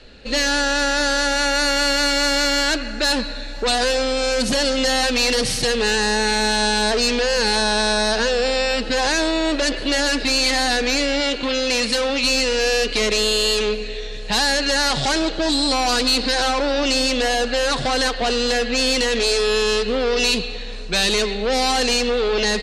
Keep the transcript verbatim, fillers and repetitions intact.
دابة وأنزلنا من السماء ماء فأنبتنا فيها من كل زوج كريم هذا خلق الله فأروني ماذا خلق الذين من دونه بل الظالمون